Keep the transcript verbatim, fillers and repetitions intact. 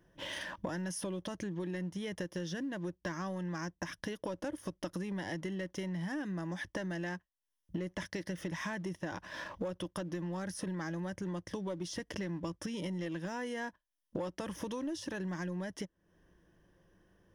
وأن السلطات البولندية تتجنب التعاون مع التحقيق وترفض تقديم أدلة هامة محتملة للتحقيق في الحادثة، وتقدم وارسو المعلومات المطلوبة بشكل بطيء للغاية وترفض نشر المعلومات